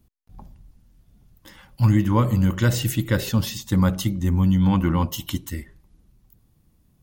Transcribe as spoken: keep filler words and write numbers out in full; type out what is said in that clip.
On lui doit une classification systématique des monuments de l'Antiquité.